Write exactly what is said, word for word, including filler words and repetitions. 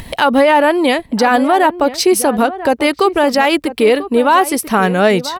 अभयारण्य जानवर आ पक्षी सभक कतेको प्रजाति केर निवास स्थान अछि।